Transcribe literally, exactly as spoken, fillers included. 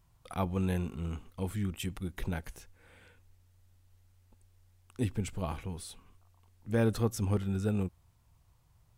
Abonnenten auf YouTube geknackt. Ich bin sprachlos. Werde trotzdem heute eine Sendung